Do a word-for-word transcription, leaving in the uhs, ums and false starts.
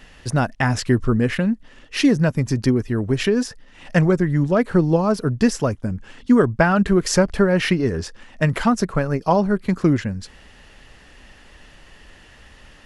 does not ask your permission. She has nothing to do with your wishes, and whether you like her laws or dislike them, you are bound to accept her as she is, and consequently all her conclusions.